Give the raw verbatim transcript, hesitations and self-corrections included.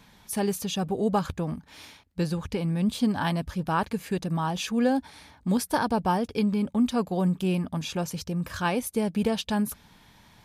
sozialistischer Beobachtung, besuchte in München eine privat geführte Malschule, musste aber bald in den Untergrund gehen und schloss sich dem Kreis der Widerstands